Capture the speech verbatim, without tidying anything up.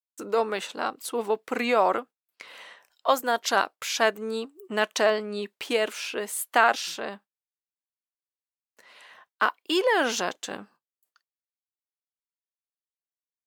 domyśla, słowo prior oznacza przedni, naczelni, pierwszy, starszy. A ile rzeczy